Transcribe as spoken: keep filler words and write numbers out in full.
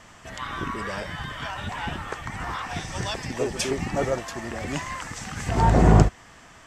Do that. My brother cheated at me.